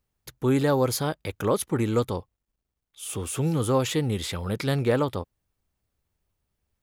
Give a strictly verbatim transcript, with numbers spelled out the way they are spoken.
पयल्या वर्सा एकलोच पडिल्लो तो, सोंसूंक नजो अशे निर्शेवणेंतल्यान गेलो तो.